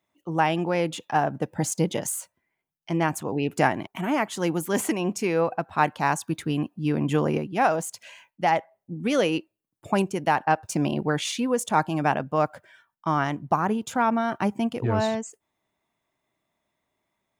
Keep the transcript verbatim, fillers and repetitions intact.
language of the prestigious. And that's what we've done. And I actually was listening to a podcast between you and Julia Yost that really pointed that up to me, where she was talking about a book on body trauma, I think it yes. was.